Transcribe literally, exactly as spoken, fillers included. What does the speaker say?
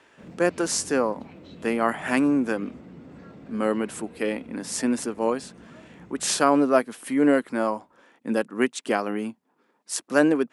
Better still, they are hanging them, murmured Fouquet in a sinister voice, which sounded like a funeral knell in that rich gallery, splendid with